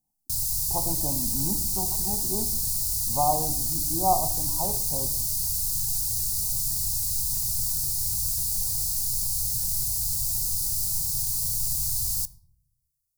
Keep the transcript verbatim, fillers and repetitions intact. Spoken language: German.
potenziell nicht so klug ist, weil sie eher aus dem Halbfeld